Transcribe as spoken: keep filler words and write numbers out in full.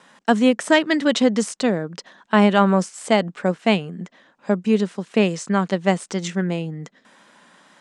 Of the excitement which had disturbed, I had almost said profaned, her beautiful face not a vestige remained.